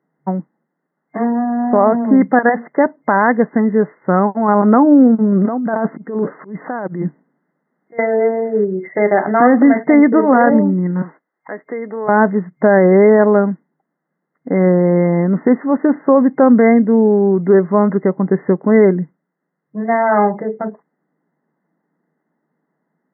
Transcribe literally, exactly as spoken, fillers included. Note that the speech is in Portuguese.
Ah. Só que parece que é paga essa injeção, ela não, não dá assim pelo SUS, sabe? Sei, será? Nossa, mas a gente tem ido lá, bem? menina. A gente tem ido lá visitar ela. É, não sei se você soube também do, do Evandro, que aconteceu com ele. Não, o que aconteceu?